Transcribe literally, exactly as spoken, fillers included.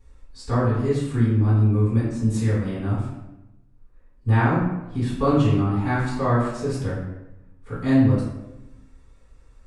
Started his free money movement sincerely enough. Now he's sponging on a half-starved sister for endless